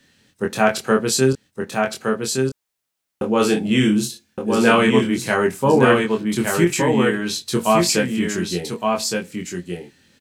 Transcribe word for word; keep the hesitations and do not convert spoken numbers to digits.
for tax purposes, for tax purposes, that wasn't used, that was now able to be carried forward, now able to be to future years to offset future gain, to offset future gain.